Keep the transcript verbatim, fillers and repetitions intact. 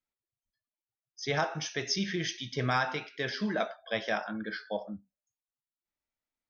Sie hatten spezifisch die Thematik der Schulabbrecher angesprochen.